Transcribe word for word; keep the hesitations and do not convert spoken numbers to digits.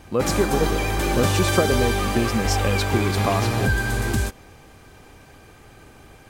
Let's get rid of it. Let's just try to make business as cool as possible.